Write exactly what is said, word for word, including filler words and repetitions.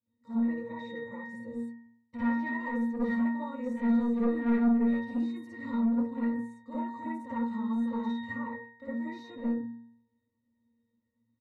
manufacturing practices. Pack your bags for the high-quality essentials you'll be wearing for vacations to come with Quince. Go to quince dot com slash pack for free shipping.